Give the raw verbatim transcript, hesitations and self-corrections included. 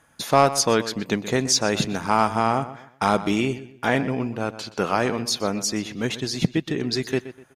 des Fahrzeugs mit dem Kennzeichen H H A B hundertdreiundzwanzig möchte sich bitte im Sekretariat